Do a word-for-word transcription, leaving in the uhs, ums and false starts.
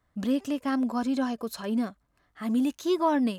ब्रेकले काम गरिरहेको छैन। हामीले के गर्ने?